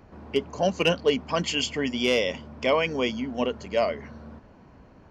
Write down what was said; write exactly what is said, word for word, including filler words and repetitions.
It confidently punches through the air, going where you want it to go.